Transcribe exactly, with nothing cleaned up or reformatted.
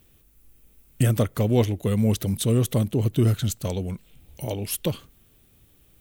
ihan tarkkaa vuosilukuja muista, mutta se on jostain tuhatyhdeksänsataaluvun alusta.